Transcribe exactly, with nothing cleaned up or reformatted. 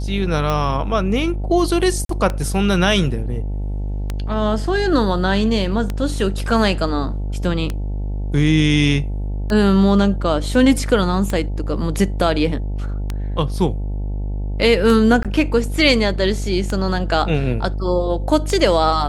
っていうなら、まあ年功序列とかってそんなないんだよね。ああ、そういうのはないね。まず年を聞かないかな、人に。ええうん、もうなんか、初日から何歳とか、もう絶対ありえへん。あ、そえ、うん、なんか結構失礼に当たるし、そのなんか、う。うんうん。あと、こっちでは、